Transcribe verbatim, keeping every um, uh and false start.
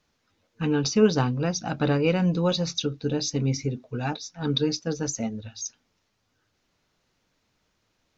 En els seus angles aparegueren dues estructures semicirculars amb restes de cendres.